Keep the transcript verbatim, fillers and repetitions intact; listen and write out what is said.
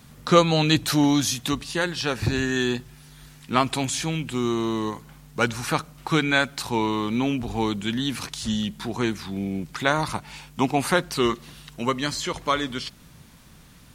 Comme on est aux Utopiales, j'avais l'intention de, bah, de vous faire connaître euh, nombre de livres qui pourraient vous plaire. Donc en fait, euh, on va bien sûr parler de